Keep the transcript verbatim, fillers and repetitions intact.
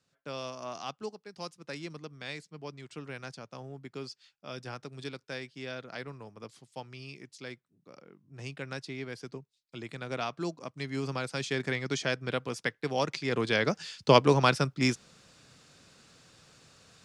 अ, आप लोग अपने थॉट्स बताइए, मतलब मैं इसमें बहुत न्यूट्रल रहना चाहता हूँ बिकॉज़ अ, जहाँ तक मुझे लगता है कि यार आई डोंट नो, मतलब फॉर मी इट्स लाइक अ, नहीं करना चाहिए वैसे तो। लेकिन अगर आप लोग अपने व्यूज़ हमारे साथ शेयर करेंगे तो शायद मेरा पर्सपेक्टिव और क्लियर हो जाएगा। तो आप लोग हमारे साथ प्लीज़